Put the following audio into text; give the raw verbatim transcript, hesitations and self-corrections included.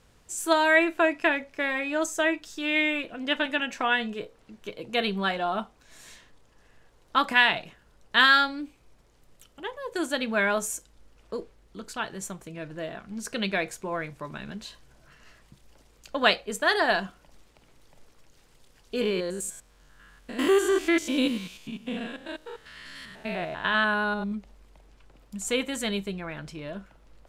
Sorry, Fokoko. You're so cute. I'm definitely going to try and get, get get him later. Okay. Um, I don't know if there's anywhere else. Oh, looks like there's something over there. I'm just going to go exploring for a moment. Oh, wait. Is that a... It is. Okay. Um, let's see if there's anything around here.